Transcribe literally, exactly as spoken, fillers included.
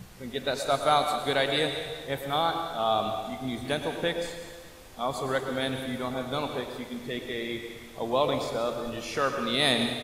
we can get that stuff out, it's a good idea. If not, um, you can use dental picks. I also recommend if you don't have dental picks, you can take a, a welding stub and just sharpen the end.